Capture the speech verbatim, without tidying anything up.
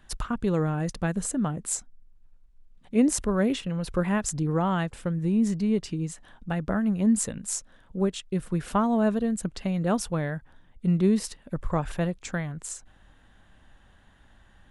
popularized by the Semites. Inspiration was perhaps derived from these deities by burning incense, which, if we follow evidence obtained elsewhere, induced a prophetic trance.